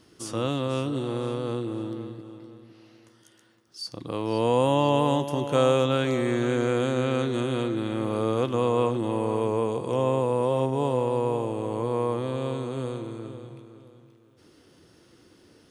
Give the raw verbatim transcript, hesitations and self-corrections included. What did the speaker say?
صلواتك عليه وعلى آله